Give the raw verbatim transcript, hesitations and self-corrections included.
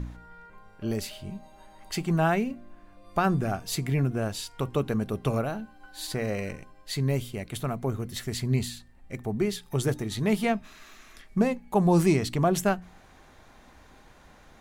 λέσχη, ξεκινάει πάντα συγκρίνοντας το τότε με το τώρα, σε συνέχεια και στον απόϊχο της χθεσινής εκπομπής, ως δεύτερη συνέχεια, με κωμωδίες και μάλιστα